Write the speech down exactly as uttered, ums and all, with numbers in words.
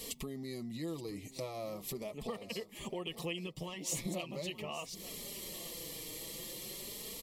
premium yearly uh, for that place. Or to clean the place. That's how much it costs.